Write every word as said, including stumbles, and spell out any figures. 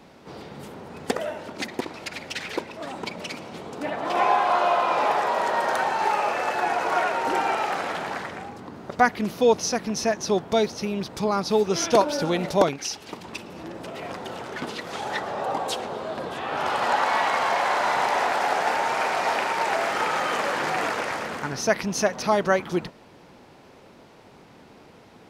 A back and forth second set saw both teams pull out all the stops to win points. And a second set tiebreak with